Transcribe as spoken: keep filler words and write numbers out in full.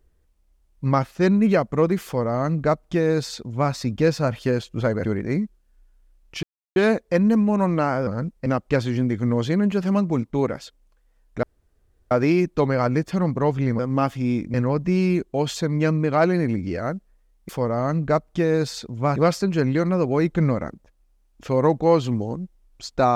μαθαίνει για πρώτη φορά κάποιες βασικές αρχές του cybersecurity και είναι μόνο να, να πιάσει την γνώση, είναι και θέμα κουλτούρας. Δηλαδή το μεγαλύτερο πρόβλημα μάθει είναι ότι ως σε μια μεγάλη ηλικία φορά κάποιες βασικές, είμαστε και λίγο να το πω ignorant. Θωρώ κόσμο στα